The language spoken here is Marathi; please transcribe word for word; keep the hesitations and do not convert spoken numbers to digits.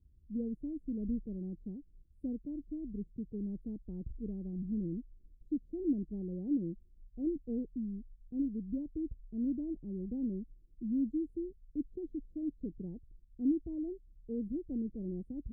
व्यवसाय सुलभीकरणाच्या सरकारच्या दृष्टिकोनाचा पाठपुरावा म्हणून शिक्षण मंत्रालयाने एम ओ ई आणि विद्यापीठ अनुदान आयोगाने यू जी सी उच्च शिक्षण क्षेत्रात अनुपालन ओझे कमी करण्यासाठी